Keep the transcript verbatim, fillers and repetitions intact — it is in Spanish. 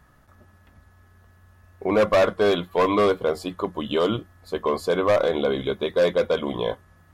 Una parte del fondo de Francisco Pujol se conserva en la Biblioteca de Cataluña.